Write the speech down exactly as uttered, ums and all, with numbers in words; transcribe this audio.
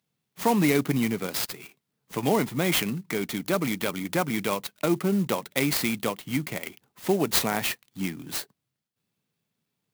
from the Open University. For more information, go to www.open.ac.uk forward slash use.